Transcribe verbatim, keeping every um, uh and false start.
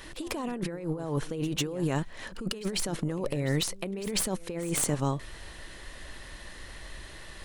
He got on very well with Lady Julia, who gave herself no airs and made herself very civil.